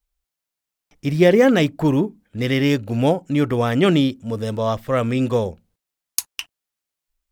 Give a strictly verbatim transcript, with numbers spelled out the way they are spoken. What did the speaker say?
Iria rĩa Naikuru nĩ rĩrĩ ngumo nĩ ũndũ wa nyoni mũthemba wa flamingo.